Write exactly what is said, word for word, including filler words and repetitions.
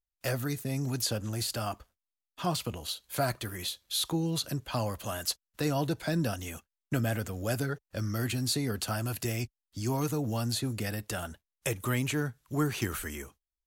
everything would suddenly stop. Hospitals, factories, schools, and power plants, they all depend on you. No matter the weather, emergency, or time of day, you're the ones who get it done. At Grainger, we're here for you